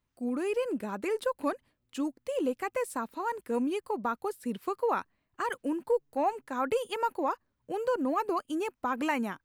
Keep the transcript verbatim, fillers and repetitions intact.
ᱠᱩᱲᱟᱹᱭ ᱨᱮᱱ ᱜᱟᱫᱮᱞ ᱡᱚᱠᱷᱚᱱ ᱪᱩᱠᱛᱤ ᱞᱮᱠᱟᱛᱮ ᱥᱟᱯᱷᱟᱣᱟᱱ ᱠᱟᱹᱢᱤᱭᱟᱹ ᱠᱚ ᱵᱟᱠᱚ ᱥᱤᱨᱯᱷᱟᱹ ᱠᱚᱣᱟ ᱟᱨ ᱩᱱᱠᱩ ᱠᱚᱢ ᱠᱟᱹᱣᱰᱤᱭ ᱮᱢᱟ ᱠᱚᱣᱟ ᱩᱱᱫᱚ ᱱᱚᱶᱟ ᱫᱚ ᱤᱧᱮ ᱯᱟᱜᱞᱟᱧᱟ ᱾